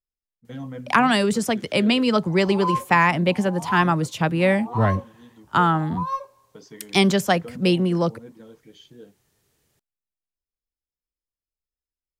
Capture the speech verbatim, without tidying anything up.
I don't know. It was just like, it made me look really, really fat. And because at the time I was chubbier. Right. Um, and just like made me look